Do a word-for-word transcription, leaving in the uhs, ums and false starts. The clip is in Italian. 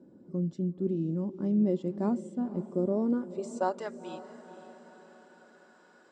con cinturino ha invece cassa e corona fissate a vite.